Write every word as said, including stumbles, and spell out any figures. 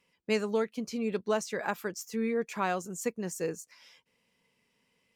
May the Lord continue to bless your efforts through your trials and sicknesses.